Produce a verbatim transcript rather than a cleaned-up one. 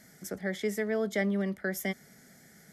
with her. She's a real genuine person.